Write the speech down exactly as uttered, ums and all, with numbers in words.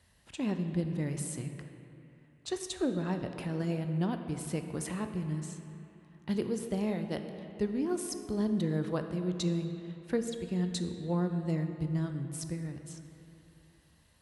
after having been very sick. Just to arrive at Calais and not be sick was happiness, and it was there that the real splendor of what they were doing first began to warm their benumbed spirits.